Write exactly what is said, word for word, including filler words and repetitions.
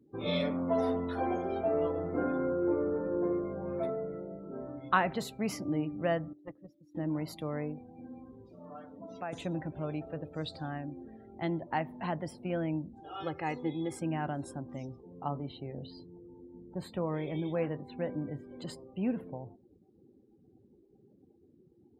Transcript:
I've just recently read the Christmas Memory Story by Truman Capote for the first time, and I've had this feeling like I've been missing out on something all these years. The story and the way that it's written is just beautiful.